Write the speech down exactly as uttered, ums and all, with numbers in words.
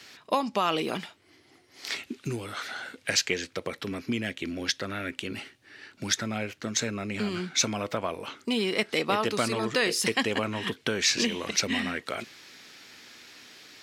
on paljon. Nuo äskeiset tapahtumat minäkin muistan ainakin. Muistan Ayrton Sennan ihan mm. samalla tavalla. Niin, ettei vaan oltu silloin ollut, töissä. Ettei vaan oltu töissä silloin samaan aikaan.